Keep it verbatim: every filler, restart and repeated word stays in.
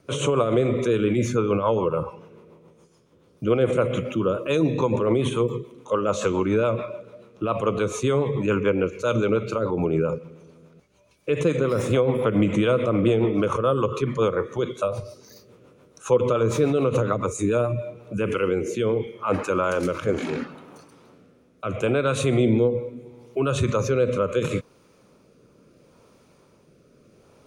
No es solamente el inicio de una obra, de una infraestructura, es un compromiso con la seguridad, la protección y el bienestar de nuestra comunidad. Esta instalación permitirá también mejorar los tiempos de respuesta, fortaleciendo nuestra capacidad de prevención ante las emergencias, al tener asimismo una situación estratégica